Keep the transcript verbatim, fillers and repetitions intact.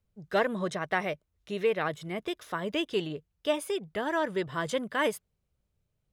गर्म हो जाता है कि वे राजनैतिक फायदे के लिए कैसे डर और विभाजन का इस